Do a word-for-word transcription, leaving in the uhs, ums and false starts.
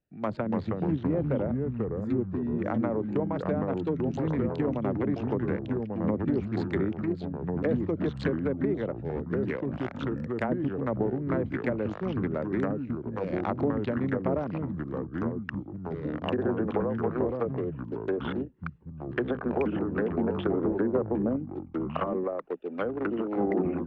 μας ανησυχεί ιδιαίτερα, διότι αναρωτιόμαστε αν αυτό τους δίνει δικαίωμα να βρίσκονται νοτίως της Κρήτης, έστω και ψευδεπίγραφο δικαίωμα. Κάτι που να μπορούν να επικαλεστούν δηλαδή, ε, ακόμη κι αν είναι παράνομο. Κύριε Δημητρά, πολύ ωραία το επιθέσει. Έτσι ακριβώς είναι, είναι ψευδεπίγραφο, αλλά από τον Εύρο του